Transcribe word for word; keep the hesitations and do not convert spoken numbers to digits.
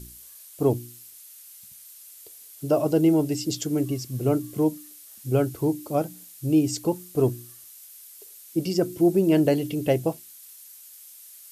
probe. The other name of this instrument is blunt probe, blunt hook, or knee scope probe. It is a probing and dilating type of